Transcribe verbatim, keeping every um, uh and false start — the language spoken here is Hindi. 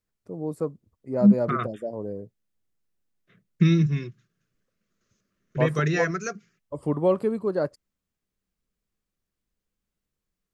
तो वो सब यादें अभी हाँ। ताज़ा हो रहे हैं। हम्म हम्म। और नहीं बढ़िया है फुटबॉल, मतलब। और फुटबॉल के भी कुछ